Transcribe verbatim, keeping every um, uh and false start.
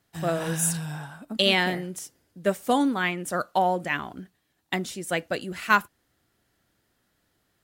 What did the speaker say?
closed. okay, and yeah. the phone lines are all down. And she's like, but you have